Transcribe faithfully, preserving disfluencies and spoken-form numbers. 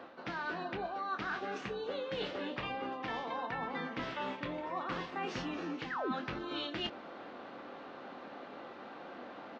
我在寻找一